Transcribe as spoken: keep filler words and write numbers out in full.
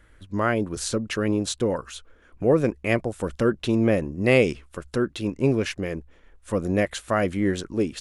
mined with subterranean stores, more than ample for thirteen men, nay, for thirteen Englishmen, for the next five years at least.